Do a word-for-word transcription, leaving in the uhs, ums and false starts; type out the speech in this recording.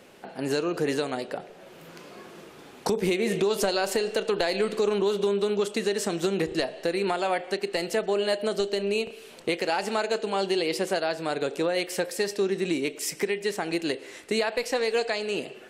आणि जरूर घरी जाऊन ऐका. खूप हेवी डोस झाला असेल तर तो डायल्यूट करून रोज दोन दोन गोष्टी जरी समजून घेतल्या तरी मला वाटतं की त्यांच्या बोलण्यातनं जो त्यांनी एक राजमार्ग तुम्हाला दिला, यशाचा राजमार्ग, किंवा एक सक्सेस स्टोरी दिली, एक सिक्रेट जे सांगितले, ते यापेक्षा वेगळं काही नाही आहे.